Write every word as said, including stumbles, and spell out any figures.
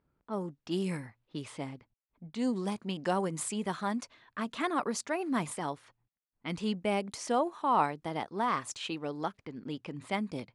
"Oh dear," he said, "do let me go and see the hunt. I cannot restrain myself." And he begged so hard that at last she reluctantly consented.